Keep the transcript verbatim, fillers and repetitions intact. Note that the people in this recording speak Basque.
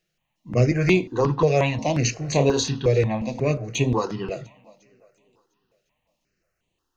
Badirudi gaurko garaietan hezkuntza berezituaren aldekoak gutxiengoak direla.